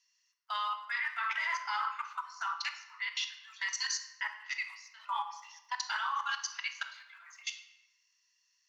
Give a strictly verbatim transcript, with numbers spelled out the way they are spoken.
Uh, where Butler has argued for the subject's potential to resist and refuse the norms that allow for its very subjectivization.